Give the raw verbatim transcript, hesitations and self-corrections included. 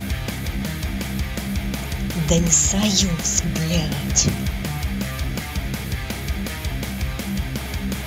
Да не союз, блядь.